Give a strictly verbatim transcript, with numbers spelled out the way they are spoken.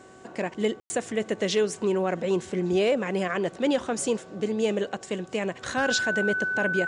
للأسف لا تتجاوز اثنين وأربعين بالمئة، معناها عندنا ثمانية وخمسين بالمئة من الأطفال متاعنا خارج خدمات التربية